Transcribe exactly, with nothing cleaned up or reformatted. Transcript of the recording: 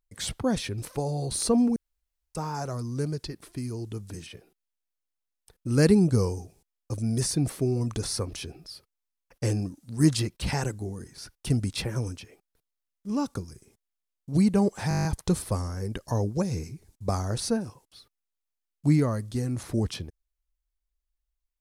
expression falls somewhere outside our limited field of vision. Letting go of misinformed assumptions and rigid categories can be challenging. Luckily, we don't have to find our way by ourselves. We are again fortunate